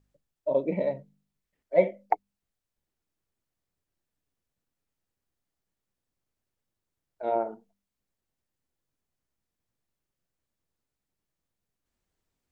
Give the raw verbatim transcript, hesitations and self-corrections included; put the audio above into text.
Ok. Ấy, à,